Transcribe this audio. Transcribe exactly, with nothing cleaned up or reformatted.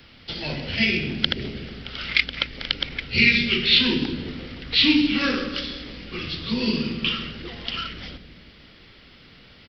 are painful. Here's the truth. Truth hurts, but it's good.